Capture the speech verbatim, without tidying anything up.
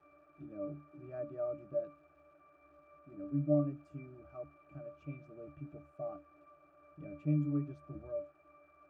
you know, the ideology that, you know, we wanted to help kind of change the way people thought, you know, change the way just the world